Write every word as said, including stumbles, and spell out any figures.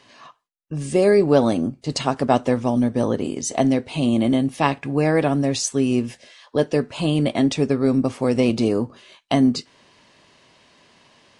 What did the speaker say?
very willing to talk about their vulnerabilities and their pain, and in fact, wear it on their sleeve, let their pain enter the room before they do. And